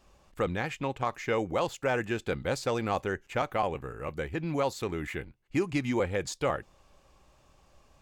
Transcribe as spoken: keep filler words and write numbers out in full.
From national talk show wealth strategist and best-selling author Chuck Oliver of The Hidden Wealth Solution, he'll give you a head start